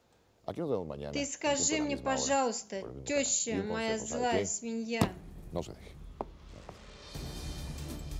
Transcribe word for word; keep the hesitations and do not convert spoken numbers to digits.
А кем звонил mañana? Ты скажи мне, пожалуйста, теща, моя злая свинья. No se deje.